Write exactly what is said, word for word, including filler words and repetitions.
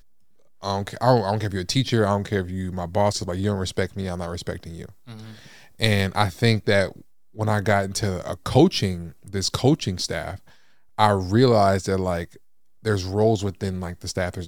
I don't, I don't, I don't care if you're a teacher. I don't care if you my boss is like, you don't respect me, I'm not respecting you. Mm-hmm. And I think that when I got into a coaching, this coaching staff, I realized that like there's roles within like the staff. There's